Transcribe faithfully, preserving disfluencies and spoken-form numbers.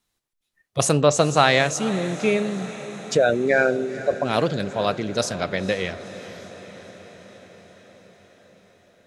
Pesan-pesan saya sih mungkin jangan terpengaruh dengan volatilitas jangka pendek ya.